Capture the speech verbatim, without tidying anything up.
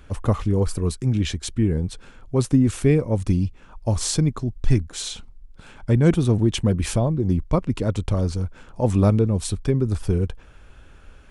of Cagliostro's English experience was the affair of the arsenical pigs, a notice of which may be found in the Public Advertiser of London of September the third,